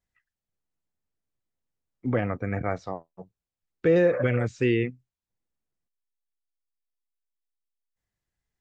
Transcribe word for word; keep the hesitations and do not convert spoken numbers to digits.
Bueno, tenés razón. Pero, bueno, sí.